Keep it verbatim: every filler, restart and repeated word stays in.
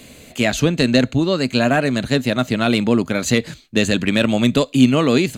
que a su entender pudo declarar emergencia nacional e involucrarse desde el primer momento y no lo hizo.